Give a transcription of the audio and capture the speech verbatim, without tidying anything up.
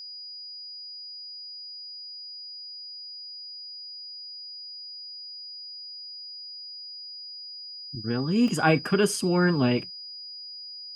Really? Because I could have sworn like